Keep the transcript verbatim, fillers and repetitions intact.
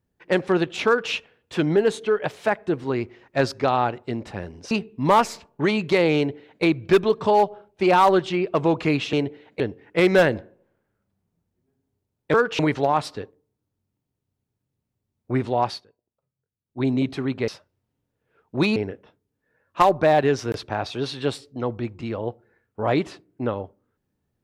and for the church to minister effectively as God intends. We must regain a biblical theology of vocation. Amen. Church, we've lost it. We've lost it. We need to regain it. We gain it. How bad is this, Pastor? This is just no big deal, right? No.